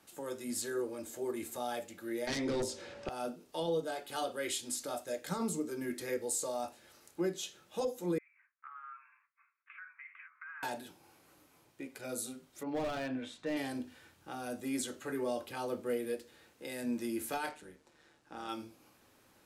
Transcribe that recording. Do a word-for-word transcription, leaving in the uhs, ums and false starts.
for the zero and forty-five degree angles, uh, all of that calibration stuff that comes with the new table saw, which hopefully um, shouldn't be too bad, because from what I understand, uh, these are pretty well calibrated in the factory. Um,